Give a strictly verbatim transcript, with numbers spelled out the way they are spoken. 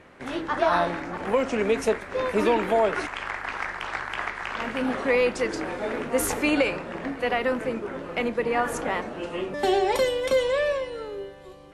and virtually makes it his own voice. And he created this feeling that I don't think anybody else can.